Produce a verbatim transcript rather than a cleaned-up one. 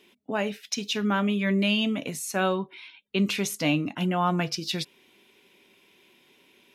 wife, Teacher Mommy. Your name is so interesting. I know all my teachers